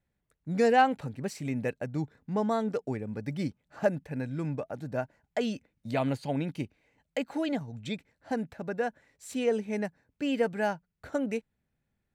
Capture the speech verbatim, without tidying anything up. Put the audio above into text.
ꯉꯔꯥꯡ ꯐꯪꯈꯤꯕ ꯁꯤꯂꯤꯟꯗꯔ ꯑꯗꯨ ꯃꯃꯥꯡꯗ ꯑꯣꯏꯔꯝꯕꯗꯒꯤ ꯍꯟꯊꯅ ꯂꯨꯝꯕ ꯑꯗꯨꯗ ꯑꯩ ꯌꯥꯝꯅ ꯁꯥꯎꯅꯤꯡꯈꯤ꯫ ꯑꯩꯈꯣꯏꯅ ꯍꯧꯖꯤꯛ ꯍꯟꯊꯕꯗ ꯁꯦꯜ ꯍꯦꯟꯅ ꯄꯤꯔꯕ꯭ꯔꯥ ꯈꯪꯗꯦ꯫